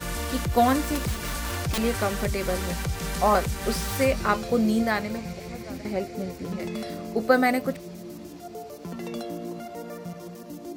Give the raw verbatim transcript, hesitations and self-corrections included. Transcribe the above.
कि कौन सी लिए कंफर्टेबल है और उससे आपको नींद आने में बहुत ज़्यादा हेल्प मिलती है। ऊपर मैंने कुछ